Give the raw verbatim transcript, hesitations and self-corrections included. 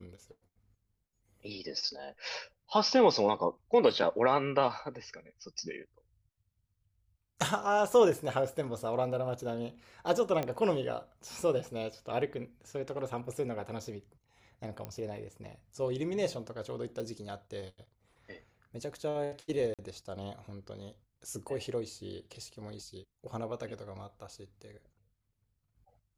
んですよ。いいですね。ハッセンボスもなんか、今度はじゃあオランダですかね。そっちで言うと。ああ、そうですね。ハウステンボスはオランダの街並み。あ、ちょっとなんか好みが、そうですね。ちょっと歩く、そういうところ散歩するのが楽しみなのかもしれないですね。そう、イルミネーションとかちょうど行った時期にあって、え、めちゃくちゃ綺麗でしたね。本当に。すっごいえ、広いし、景色もいいし、お花畑とかもあったしっていう。